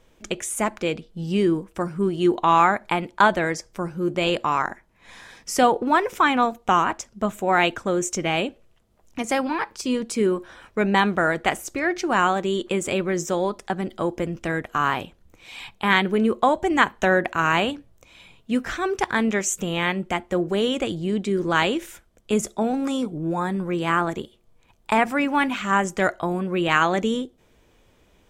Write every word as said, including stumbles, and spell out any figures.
accepted you for who you are and others for who they are. So one final thought before I close today is I want you to remember that spirituality is a result of an open third eye. And when you open that third eye, you come to understand that the way that you do life is only one reality. Everyone has their own reality.